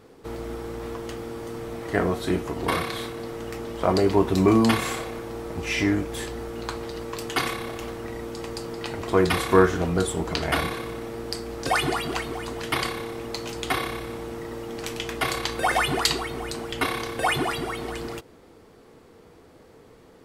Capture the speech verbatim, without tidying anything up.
Okay, let's see if it works. So I'm able to move and shoot and play this version of Missile Command.